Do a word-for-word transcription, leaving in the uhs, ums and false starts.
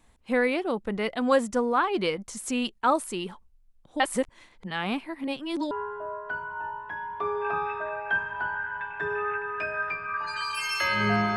Harriet opened it and was delighted to see Elsie.